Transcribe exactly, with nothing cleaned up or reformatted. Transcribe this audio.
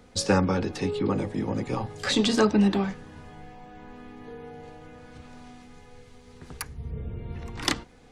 Stand by to take you whenever you want to go. Could you just open the door?